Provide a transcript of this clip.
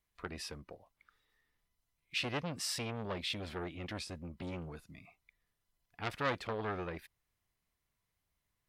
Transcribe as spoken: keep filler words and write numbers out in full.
pretty simple. She didn't seem like she was very interested in being with me. After I told her that I